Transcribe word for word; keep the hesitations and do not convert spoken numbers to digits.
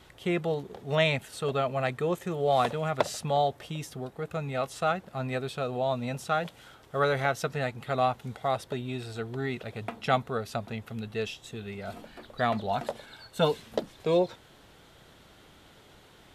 cable length so that when I go through the wall, I don't have a small piece to work with on the outside, on the other side of the wall on the inside. I'd rather have something I can cut off and possibly use as a re like a jumper or something from the dish to the uh, ground blocks. So the